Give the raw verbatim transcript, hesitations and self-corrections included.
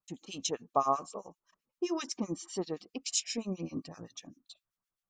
to teach at Basel. He was considered extremely intelligent.